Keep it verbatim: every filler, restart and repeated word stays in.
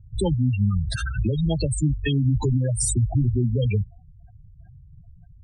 L'augmentation et le commerce au cours des voyages